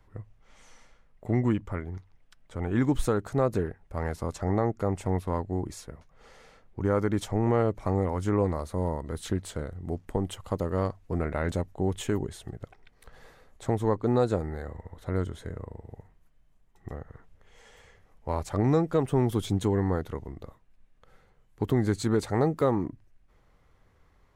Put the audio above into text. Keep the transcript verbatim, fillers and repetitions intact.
공구이팔 님, 저는 일곱 살 큰아들 방에서 장난감 청소하고 있어요. 우리 아들이 정말 방을 어질러 놔서 며칠째 못 본 척 하다가 오늘 날 잡고 치우고 있습니다. 청소가 끝나지 않네요. 살려주세요. 네. 와, 장난감 청소 진짜 오랜만에 들어본다. 보통 이제 집에 장난감